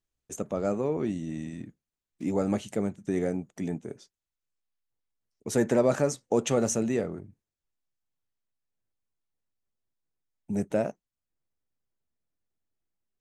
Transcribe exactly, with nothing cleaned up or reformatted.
está pagado y igual mágicamente te llegan clientes. O sea, y trabajas ocho horas al día, güey. Neta.